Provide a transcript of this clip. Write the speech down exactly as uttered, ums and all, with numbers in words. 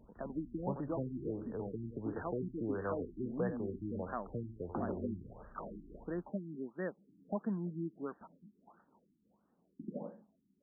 And we want to help you in how can you use where